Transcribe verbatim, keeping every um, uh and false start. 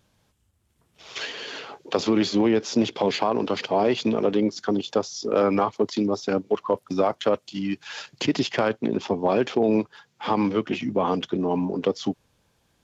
Das würde ich so jetzt nicht pauschal unterstreichen. Allerdings kann ich das äh, nachvollziehen, was der Herr Brodkorb gesagt hat. Die Tätigkeiten in Verwaltung haben wirklich Überhand genommen und dazu